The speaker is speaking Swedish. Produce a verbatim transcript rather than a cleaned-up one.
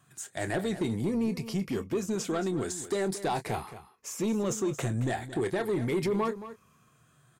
and everything you need to keep your business running with Stamps dot com. Seamlessly connect with every major market.